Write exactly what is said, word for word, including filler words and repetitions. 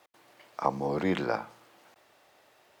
Amarillo